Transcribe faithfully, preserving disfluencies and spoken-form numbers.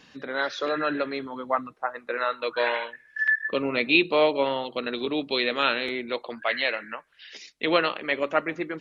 Entrenar solo no es lo mismo que cuando estás entrenando con, con un equipo, con, con el grupo y demás, y los compañeros, ¿no? Y bueno, me costó al principio